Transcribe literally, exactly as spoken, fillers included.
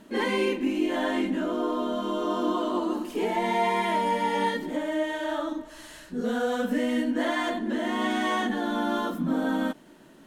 Maybe I know, can't help loving that man.